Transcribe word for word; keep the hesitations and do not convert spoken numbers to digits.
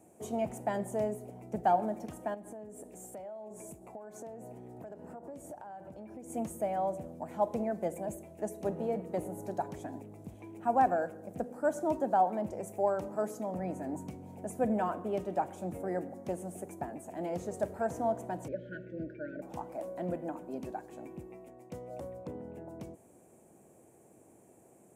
Expenses, development expenses, sales courses, for the purpose of increasing sales or helping your business, this would be a business deduction. However, if the personal development is for personal reasons, this would not be a deduction for your business expense, and it's just a personal expense that you'll have to incur out of pocket and would not be a deduction.